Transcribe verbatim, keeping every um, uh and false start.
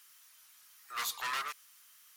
Los colores